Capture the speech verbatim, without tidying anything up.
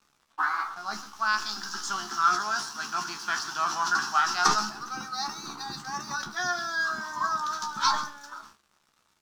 I like the quacking because it's so incongruous. Like, nobody expects the dog walker to quack at them. Everybody ready? You guys ready? Okay!